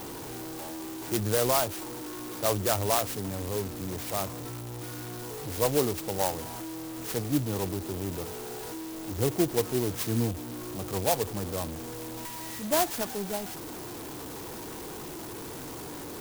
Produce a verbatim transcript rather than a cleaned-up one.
підвелась та вдяглася в жовтій шати. За волю вставали, щоб гідний робити вибір. Гірку платили ціну на кривавих майданах. Удача, козачі!